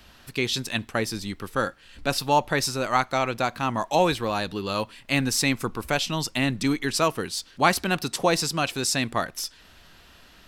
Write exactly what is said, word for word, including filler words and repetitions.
and prices you prefer. Best of all, prices at rock auto dot com are always reliably low, and the same for professionals and do-it-yourselfers. Why spend up to twice as much for the same parts?